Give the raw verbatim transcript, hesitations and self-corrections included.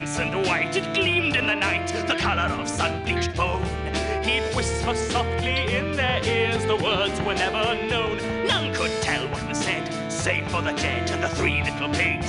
and white, it gleamed in the night, the color of sun-bleached bone. He'd whisper softly in their ears, the words were never known. None could tell what was said, save for the dead and the three little pigs.